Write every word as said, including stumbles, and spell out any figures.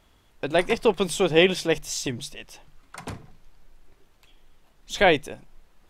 Het lijkt echt op een soort hele slechte Sims dit. Schijten.